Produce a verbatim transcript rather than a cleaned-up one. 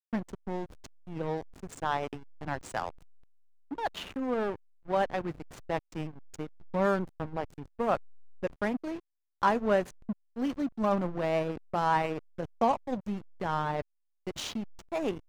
principles to heal society and ourselves. I'm not sure what I was expecting to learn from Lexi's book, but frankly, I was completely blown away by the thoughtful deep dive that she takes